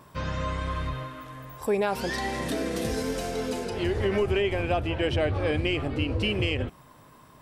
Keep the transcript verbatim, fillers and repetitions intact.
Goedenavond. U, u moet rekenen dat hij dus uit uh, negentien tien, negentien